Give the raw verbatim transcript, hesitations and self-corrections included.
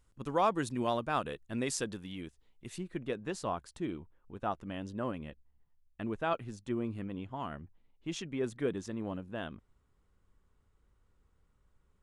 But the robbers knew all about it, and they said to the youth, "If he could get this ox too, without the man's knowing it, and without his doing him any harm, he should be as good as any one of them."